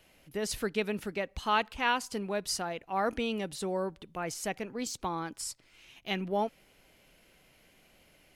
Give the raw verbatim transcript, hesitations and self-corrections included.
This Forgive and Forget podcast and website are being absorbed by Second Response and won't